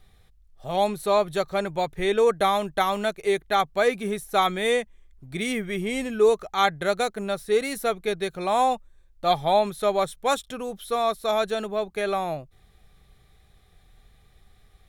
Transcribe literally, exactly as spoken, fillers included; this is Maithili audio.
हमसभ जखन बफेलो डाउनटाउनक एकटा पैघ हिस्सामे गृहविहीन लोक आ ड्रगक नशेड़ीसभकेँ देखलहुँ तऽ हमसभ स्पष्ट रूपसँ असहज अनुभव कयलहुँ।